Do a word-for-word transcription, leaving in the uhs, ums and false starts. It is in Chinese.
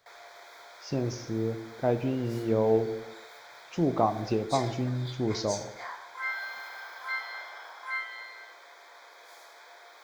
现时该军营由驻港解放军驻守。